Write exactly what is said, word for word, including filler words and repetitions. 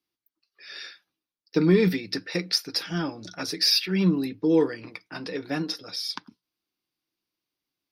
The movie depicts the town as extremely boring and eventless.